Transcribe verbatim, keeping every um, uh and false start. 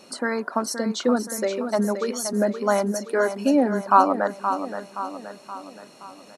Parliamentary constituency in the West Midlands European Parliament.